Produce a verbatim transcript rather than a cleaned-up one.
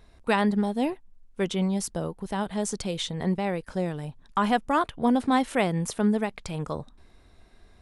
"Grandmother," Virginia spoke without hesitation and very clearly, "I have brought one of my friends from the rectangle."